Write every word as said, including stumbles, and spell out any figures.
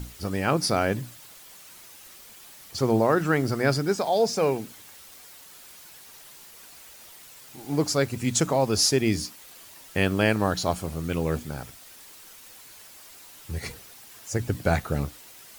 is on the outside. So the large ring's on the outside. This also looks like if you took all the cities and landmarks off of a Middle Earth map. It's like the background.